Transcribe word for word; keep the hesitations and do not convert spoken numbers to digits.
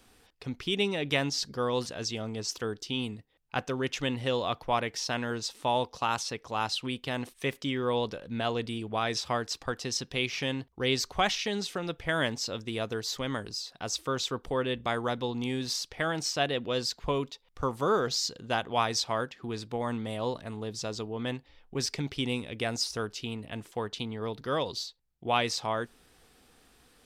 competing against girls as young as thirteen. At the Richmond Hill Aquatic Center's Fall Classic last weekend, fifty-year-old Melody Wisehart's participation raised questions from the parents of the other swimmers. As first reported by Rebel News, parents said it was, quote, perverse that Wisehart, who was born male and lives as a woman, was competing against thirteen and fourteen-year-old girls. Wisehart,